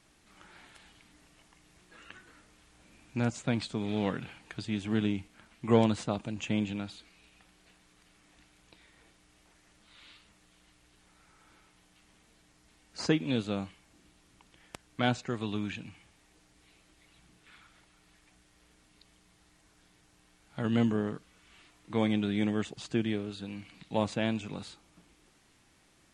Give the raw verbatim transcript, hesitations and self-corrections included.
And that's thanks to the Lord, because He's really growing us up and changing us. Satan is a master of illusion. I remember going into the Universal Studios in Los Angeles